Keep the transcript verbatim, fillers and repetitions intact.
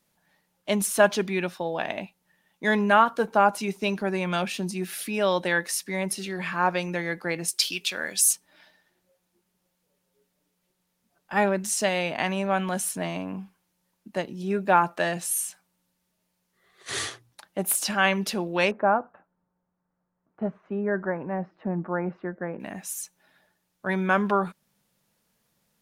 in such a beautiful way. You're not the thoughts you think or the emotions you feel. They're experiences you're having. They're your greatest teachers. I would say anyone listening that you got this. It's time to wake up, to see your greatness, to embrace your greatness. Remember